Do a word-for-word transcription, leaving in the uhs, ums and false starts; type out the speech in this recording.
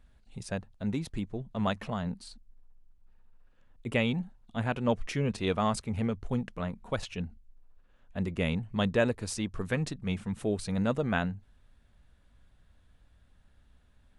he said, "and these people are my clients." Again, I had an opportunity of asking him a point-blank question, and again my delicacy prevented me from forcing another man